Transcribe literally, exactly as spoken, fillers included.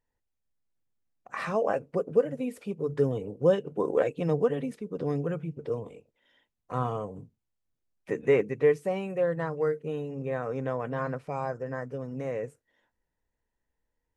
How like what what are these people doing? What, what like you know what are these people doing? What are people doing? Um, they they're saying they're not working, you know, you know, a nine to five. They're not doing this.